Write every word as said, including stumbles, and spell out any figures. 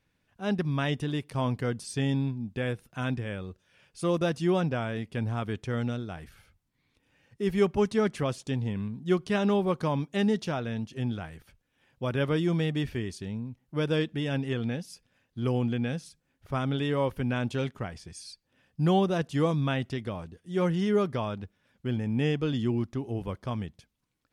and mightily conquered sin, death, and hell, so that you and I can have eternal life. If you put your trust in Him, you can overcome any challenge in life, whatever you may be facing, whether it be an illness, loneliness, family, or financial crisis. Know that your mighty God, your hero God, will enable you to overcome it.